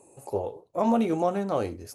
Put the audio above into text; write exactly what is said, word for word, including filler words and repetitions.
なんか、あんまり読まれないです